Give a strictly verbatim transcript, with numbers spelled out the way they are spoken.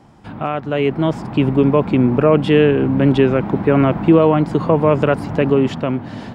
A dla jednostki w Głębokim Brodzie będzie zakupiona piła łańcuchowa z racji tego, iż tam